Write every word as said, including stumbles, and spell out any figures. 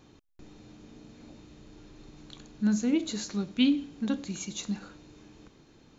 назови число пи до тысячных